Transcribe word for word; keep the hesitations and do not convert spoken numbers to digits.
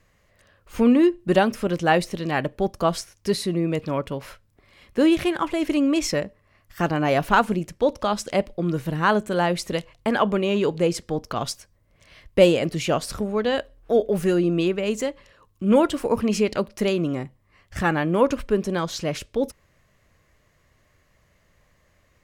Voor nu bedankt voor het luisteren naar de podcast Tussen Nu met Noordhoff. Wil je geen aflevering missen? Ga dan naar jouw favoriete podcast-app om de verhalen te luisteren en abonneer je op deze podcast. Ben je enthousiast geworden of wil je meer weten? Noordhoff organiseert ook trainingen. Ga naar noordhoff punt n l slash podcast.